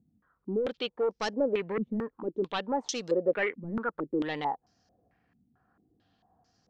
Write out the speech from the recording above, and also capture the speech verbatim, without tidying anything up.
மூர்த்திக்கு பத்ம விபூஷன் மற்றும் பத்மஸ்ரீ விருதுகள் வழங்கப்பட்டுள்ளன.